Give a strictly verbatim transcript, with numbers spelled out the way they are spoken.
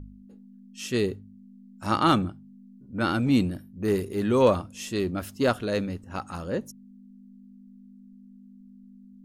שהעם מאמין באלוה שמבטיח להם את הארץ,